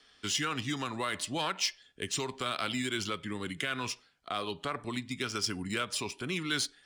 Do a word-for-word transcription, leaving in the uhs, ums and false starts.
La organización Human Rights Watch exhorta a líderes latinoamericanos a adoptar políticas de seguridad sostenibles